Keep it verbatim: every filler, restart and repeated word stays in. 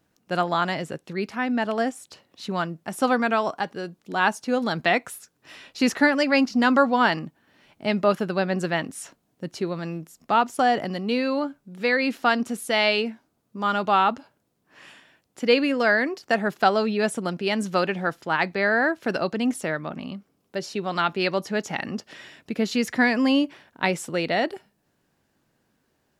that Alana is a three-time medalist. She won a silver medal at the last two Olympics. She's currently ranked number one in both of the women's events, the two women's bobsled and the new, very fun to say, monobob. Today we learned that her fellow U S Olympians voted her flag bearer for the opening ceremony, but she will not be able to attend because she's currently isolated